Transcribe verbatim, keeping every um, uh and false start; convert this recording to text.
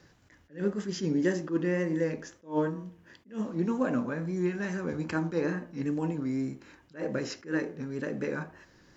I never go fishing. We just go there, relax, ton. You know, you know what or not? When we realise ah, when we come back ah, in the morning we ride bicycle right, then we ride back ah,